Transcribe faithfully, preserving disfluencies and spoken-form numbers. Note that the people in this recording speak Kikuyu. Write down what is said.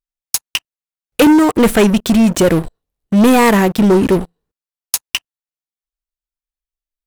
Ino nĩ baithikiri njerũ, nĩ ya rangi mũirũ.